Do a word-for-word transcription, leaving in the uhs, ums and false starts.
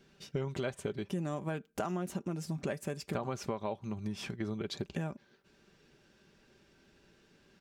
Und gleichzeitig. Genau, weil damals hat man das noch gleichzeitig gemacht. Damals war Rauchen noch nicht gesundheitsschädlich. Ja.